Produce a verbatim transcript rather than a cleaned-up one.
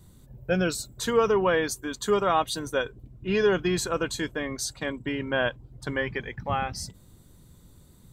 Then there's two other ways, there's two other options that either of these other two things can be met to make it a class